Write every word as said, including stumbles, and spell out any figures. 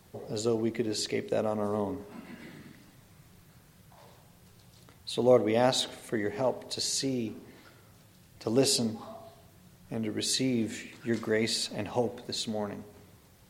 as though we could escape that on our own. So, Lord, we ask for your help to see, to listen, and to receive your grace and hope this morning.